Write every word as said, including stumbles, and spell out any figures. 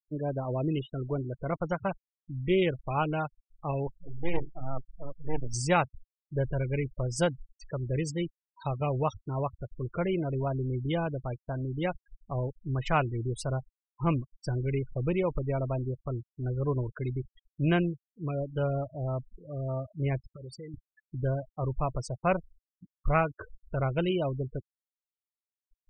د عوامي نیشنل ګوند له طرفه څخه ډېر فعاله او ډېر ډېر زیات د ترهګرۍ په ضد چې کوم دریځ دی هغه وخت ناوخته خپل کړی. نړیوالې میډیا، د پاکستان میډیا او مشال ریډیو سره هم ځانګړې خبرې او په دې اړه باندې خپل نظرونه ورکړي دي. نن د نیات حسین د اروپا په سفر پراګ ته راغلی او دلته